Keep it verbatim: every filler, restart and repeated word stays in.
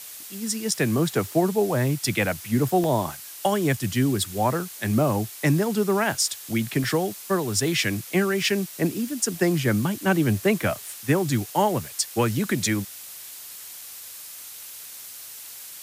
The easiest and most affordable way to get a beautiful lawn. All you have to do is water and mow, and they'll do the rest. Weed control, fertilization, aeration, and even some things you might not even think of. They'll do all of it, while you can do